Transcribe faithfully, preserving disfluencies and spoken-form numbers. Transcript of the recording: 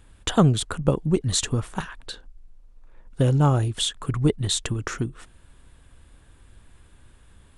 Tongues could but witness to a fact. Their lives could witness to a truth.